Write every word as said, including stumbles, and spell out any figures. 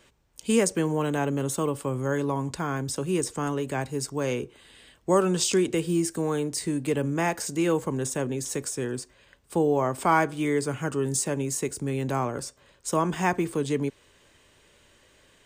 He has been wanted out of Minnesota for a very long time, so he has finally got his way. Word on the street that he's going to get a max deal from the seventy-sixers for five years, one hundred seventy-six million dollars. So I'm happy for Jimmy.